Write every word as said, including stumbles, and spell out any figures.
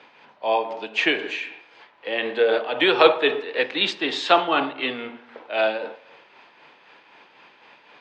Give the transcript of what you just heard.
of the church. And uh, I do hope that at least there's someone in uh,